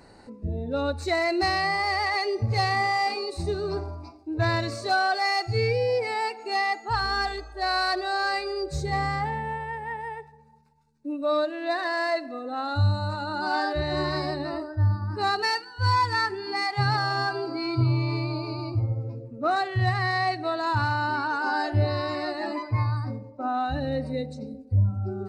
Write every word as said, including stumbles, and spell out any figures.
Velocemente in su verso le vie che portano in cielo, vorrei volare, vorrei volare come volano le rondini, vorrei volare, paesi e città.